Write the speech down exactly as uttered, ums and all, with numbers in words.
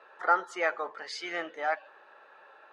Frantziako presidenteak